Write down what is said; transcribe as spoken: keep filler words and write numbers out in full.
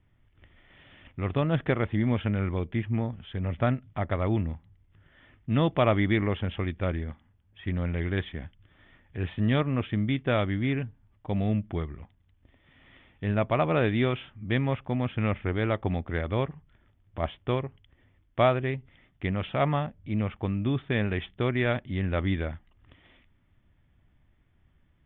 Los dones que recibimos en el bautismo se nos dan a cada uno, no para vivirlos en solitario, sino en la Iglesia. El Señor nos invita a vivir como un pueblo. En la palabra de Dios vemos cómo se nos revela como Creador, Pastor, Padre, que nos ama y nos conduce en la historia y en la vida,